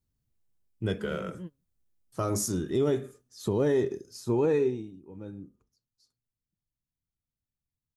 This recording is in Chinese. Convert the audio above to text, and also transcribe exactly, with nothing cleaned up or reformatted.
那个嗯嗯方式，因为所谓所谓我们